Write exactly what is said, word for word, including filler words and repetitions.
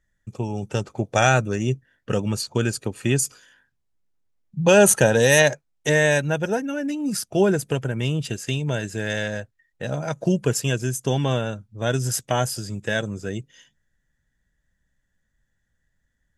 Tô um tanto culpado aí por algumas escolhas que eu fiz. Mas, cara, é, é, na verdade não é nem escolhas propriamente, assim, mas é, é a culpa, assim, às vezes toma vários espaços internos aí.